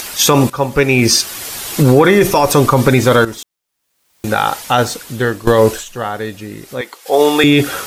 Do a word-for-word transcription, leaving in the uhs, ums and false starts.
some companies. What are your thoughts on companies that are that as their growth strategy? Like only